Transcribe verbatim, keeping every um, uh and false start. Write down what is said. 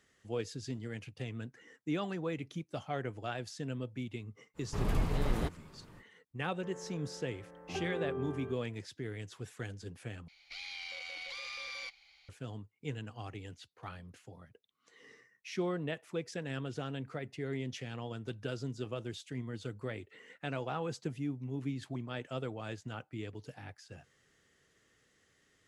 voices in your entertainment, the only way to keep the heart of live cinema beating is to go to movies. Now that it seems safe, share that movie-going experience with friends and family. Film in an audience primed for it. Sure, Netflix and Amazon and Criterion Channel and the dozens of other streamers are great and allow us to view movies we might otherwise not be able to access.